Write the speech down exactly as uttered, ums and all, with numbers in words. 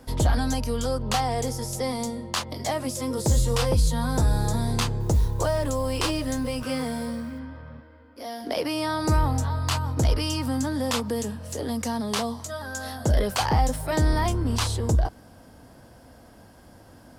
Tryna make you look bad, it's a sin. In every single situation, where do we even begin? Yeah. Maybe I'm wrong, maybe even a little bitter, feeling kinda low. But if I had a friend like me, shoot,